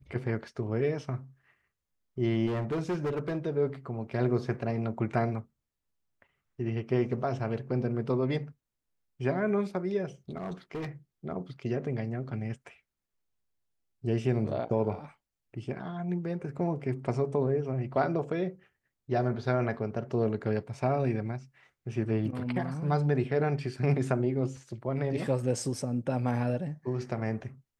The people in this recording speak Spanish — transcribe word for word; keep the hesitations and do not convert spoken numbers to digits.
qué feo que estuvo eso. Y entonces de repente veo que como que algo se traen ocultando. Y dije, ¿qué, qué pasa? A ver, cuéntame todo bien. Y dice, ah, no sabías. No, pues qué. No, pues que ya te engañó con este. Ya hicieron de todo. Ah, Dije, ah, no inventes, ¿cómo que pasó todo eso? ¿Y cuándo fue? Ya me empezaron a contar todo lo que había pasado y demás. Así de, ¿y por no qué más. jamás me dijeron si son mis amigos, se supone, ¿no? Hijos de su santa madre. Justamente.